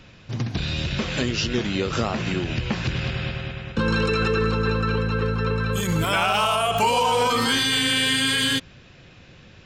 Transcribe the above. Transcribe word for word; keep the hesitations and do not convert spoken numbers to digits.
Engenharia Rádio.